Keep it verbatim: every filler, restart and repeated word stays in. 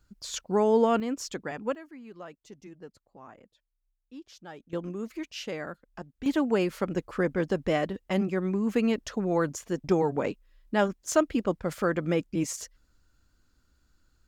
scroll on Instagram, whatever you like to do that's quiet. Each night, you'll move your chair a bit away from the crib or the bed, and you're moving it towards the doorway. Now, some people prefer to make these